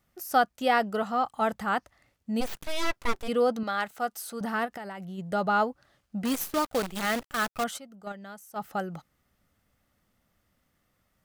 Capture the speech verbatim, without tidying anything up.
सत्याग्रह अर्थात् निष्क्रिय प्रतिरोधमार्फत सुधारका लागि दबाउ, विश्वको ध्यान आकर्षित गर्न सफल भयो।